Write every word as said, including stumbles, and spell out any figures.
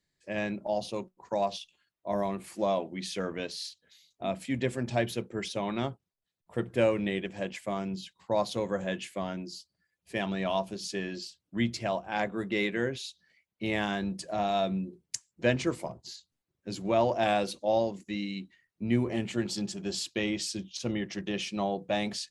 and also across our own flow. We service a few different types of persona: crypto, native hedge funds, crossover hedge funds, family offices, retail aggregators, and um, venture funds, as well as all of the new entrants into this space, some of your traditional banks